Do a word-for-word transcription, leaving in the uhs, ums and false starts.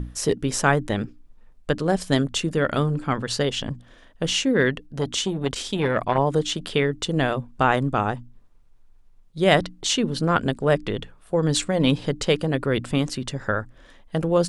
sit beside them, but left them to their own conversation, assured that she would hear all that she cared to know by and by. Yet she was not neglected, for Miss Rennie had taken a great fancy to her, and was